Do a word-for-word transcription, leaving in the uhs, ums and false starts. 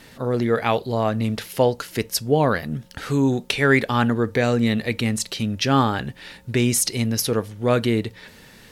earlier outlaw named Fulk Fitzwarren, who carried on a rebellion against King John based in the sort of rugged